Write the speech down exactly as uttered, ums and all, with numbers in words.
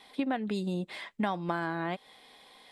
ที่มันมีหน่อไม้